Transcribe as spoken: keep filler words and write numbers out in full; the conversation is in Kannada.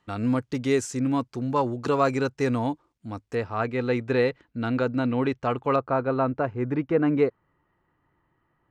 ನನ್ಮಟ್ಟಿಗೆ ಸಿನ್ಮಾ ತುಂಬಾ ಉಗ್ರವಾಗಿರತ್ತೇನೋ ಮತ್ತೆ ಹಾಗೆಲ್ಲ ಇದ್ರೆ ನಂಗದ್ನ ನೋಡಿ ತಡ್ಕೊಳಕ್ಕಾಗಲ್ಲ ಅಂತ ಹೆದ್ರಿಕೆ ನಂಗೆ.